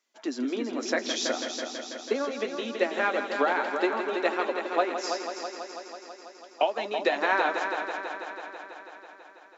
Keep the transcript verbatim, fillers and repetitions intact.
is a meaningless exercise. They don't even need to have a draft. They don't need to have a place. All they need to have